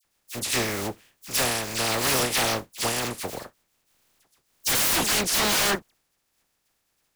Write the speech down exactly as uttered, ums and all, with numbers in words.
to than uh, really had a plan for. Thanks, Mark.